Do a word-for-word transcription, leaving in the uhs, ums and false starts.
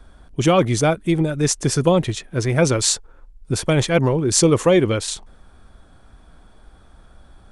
which argues that, even at this disadvantage as he has us, the Spanish admiral is still afraid of us.